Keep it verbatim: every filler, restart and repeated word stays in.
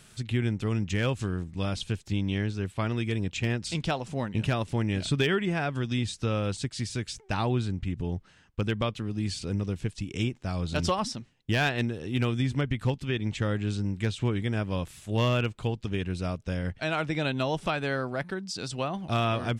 Executed and thrown in jail for the last fifteen years. They're finally getting a chance. In California. In California. Yeah. So they already have released uh, sixty-six thousand people, but they're about to release another fifty-eight thousand. That's awesome. Yeah, and, uh, you know, these might be cultivating charges, and guess what? You're going to have a flood of cultivators out there. And are they going to nullify their records as well? Uh, I,